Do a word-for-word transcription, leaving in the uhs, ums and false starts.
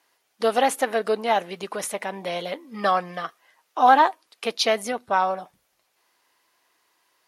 Dovreste vergognarvi di queste candele, nonna, ora che c'è zio Paolo.